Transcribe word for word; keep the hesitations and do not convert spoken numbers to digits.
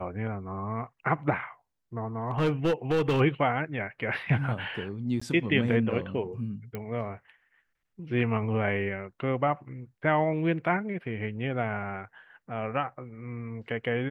kiểu như là nó áp đảo, nó nó hơi vô vô đối quá nhỉ, kiểu Ờ, kiểu như ít tìm thấy Superman đối đồ. thủ. Ừ. Đúng rồi. Gì mà người ờ, cơ bắp theo nguyên tắc ấy, thì hình như là ờ, ra, ừm, cái cái